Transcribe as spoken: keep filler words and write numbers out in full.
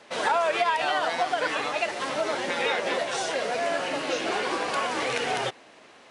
Oh yeah, I know. Hold on. I gotta, hold on. I gotta do that shit.